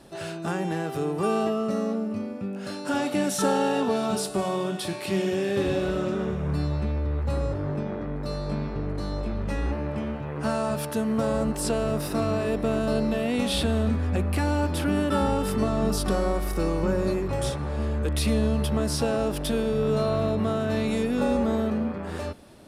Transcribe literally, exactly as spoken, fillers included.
I never will. I guess I was born to kill. After months of hibernation, I got rid of most of the weight, attuned myself to all my human